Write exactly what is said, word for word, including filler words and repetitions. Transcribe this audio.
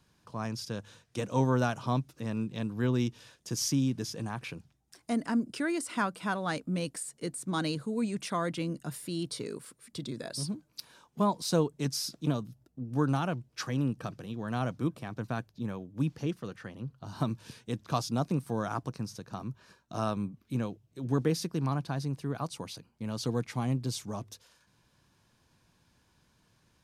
clients to get over that hump and, and really to see this in action. And I'm curious how Catalyte makes its money. Who are you charging a fee to to do this? Mm-hmm. Well, so it's, you know, we're not a training company. We're not a boot camp. In fact, you know, we pay for the training. Um, it costs nothing for applicants to come. Um, you know, we're basically monetizing through outsourcing. You know, so we're trying to disrupt